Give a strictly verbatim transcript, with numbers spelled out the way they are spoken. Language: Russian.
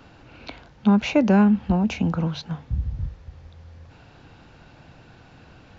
ну вообще да но очень грустно